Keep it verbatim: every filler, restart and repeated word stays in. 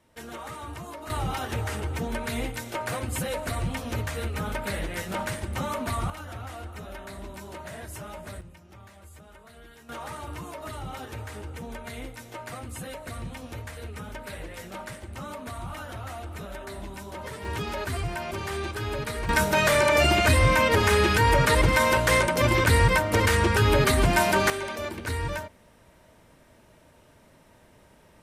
कम से कम इतना कहना हमारा करो, ऐसा बनना सवरना मुबारक तुम्हें, कम से कम इतना कहना हमारा करो।